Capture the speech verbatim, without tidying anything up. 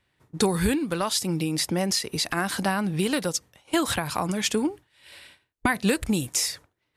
door hun belastingdienst mensen is aangedaan, willen dat heel graag anders doen. Maar het lukt niet.